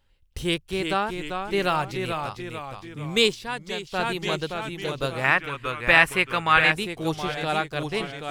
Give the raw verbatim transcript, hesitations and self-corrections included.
ठेकेदार ते राजनेता म्हेशा जनता दी मदद कीते बगैर पैसे कमाने दी कोशश करा करदे न।